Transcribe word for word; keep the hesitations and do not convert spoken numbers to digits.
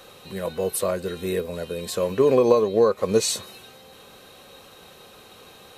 you know, both sides of the vehicle and everything. So I'm doing a little other work on this